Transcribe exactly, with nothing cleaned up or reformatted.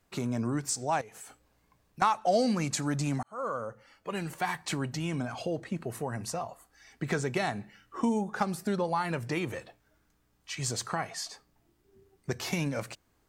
in Ruth's life, not only to redeem her, but in fact to redeem a whole people for himself. Because again, who comes through the line of David? Jesus Christ, the King of Kings.